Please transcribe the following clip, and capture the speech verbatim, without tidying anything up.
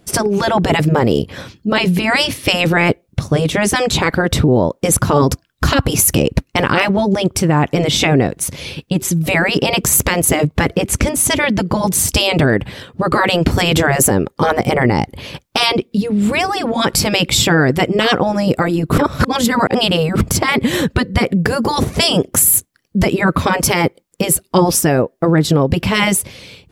Just a little bit of money. My very favorite plagiarism checker tool is called Copyscape, and I will link to that in the show notes. It's very inexpensive, but it's considered the gold standard regarding plagiarism on the internet. And you really want to make sure that not only are you but that Google thinks that your content is also original, because